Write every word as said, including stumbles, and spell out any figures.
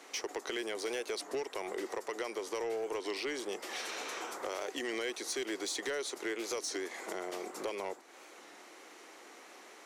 Еще поколение занятия спортом и пропаганда здорового образа жизни. Именно эти цели достигаются при реализации данного